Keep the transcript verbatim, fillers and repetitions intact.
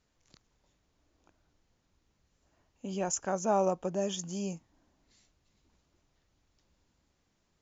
я сказала подожди